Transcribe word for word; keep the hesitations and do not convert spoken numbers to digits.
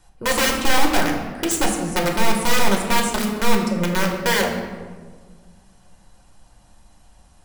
It was October. Christmas was over, and Santa was passing home to the North Pole.